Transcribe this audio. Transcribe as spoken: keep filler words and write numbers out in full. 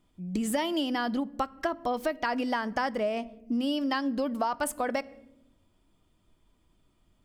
Design ಏನಾದರೂ ಪಕ್ಕಾ perfect ಆಗಿಲ್ಲ ಅಂತಾದರೆ ನೀವು ನಂಗೆ ದುಡ್ಡು ವಾಪಸ್ ಕೊಡ್ಬೇಕು.